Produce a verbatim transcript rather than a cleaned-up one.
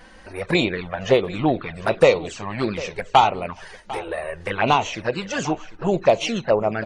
riaprire il Vangelo di Luca e di Matteo, che sono gli unici che parlano del, della nascita di Gesù, Luca cita una